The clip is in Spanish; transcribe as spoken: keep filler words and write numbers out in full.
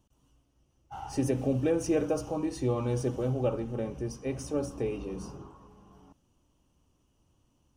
Si se cumplen ciertas condiciones, se pueden jugar diferentes extra stages.